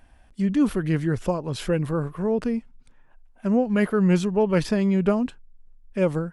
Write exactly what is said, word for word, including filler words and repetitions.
You do forgive your thoughtless friend for her cruelty, and won't make her miserable by saying you don't? Ever.